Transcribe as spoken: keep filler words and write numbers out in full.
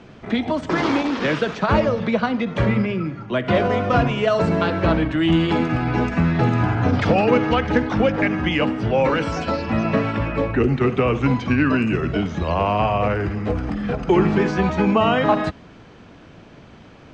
People screaming, there's a child behind it dreaming. Like everybody else, I've got a dream. Oh, I'd like to quit and be a florist. Gunther does interior design. Ulf is into mime.